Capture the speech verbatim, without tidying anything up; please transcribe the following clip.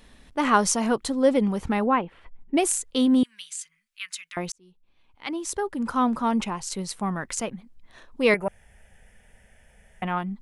"The house I hope to live in with my wife, Miss Amy Mason," answered Darcy, and he spoke in calm contrast to his former excitement. "We are going on.